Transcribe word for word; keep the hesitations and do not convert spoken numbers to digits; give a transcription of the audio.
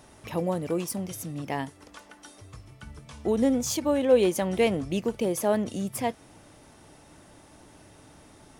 병원으로 이송됐습니다. 오는 십오일로 예정된 미국 대선 이 차